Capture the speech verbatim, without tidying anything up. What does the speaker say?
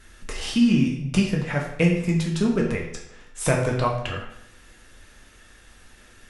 "He didn't have anything to do with it," said the doctor.